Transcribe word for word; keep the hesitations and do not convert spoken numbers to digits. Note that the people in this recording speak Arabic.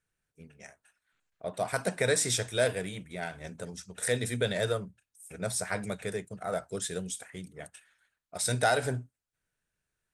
يعني قطع حتى الكراسي شكلها غريب، يعني انت مش متخيل إن في بني ادم في نفس حجمك كده يكون قاعد على الكرسي ده، مستحيل يعني. اصل انت عارف انت